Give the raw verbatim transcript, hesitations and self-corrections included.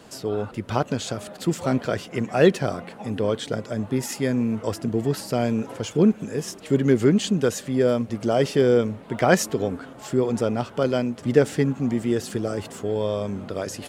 So die Partnerschaft zu Frankreich im Alltag in Deutschland ein bisschen aus dem Bewusstsein verschwunden ist. Ich würde mir wünschen, dass wir die gleiche Begeisterung für unser Nachbarland wiederfinden, wie wir es vielleicht vor dreißig,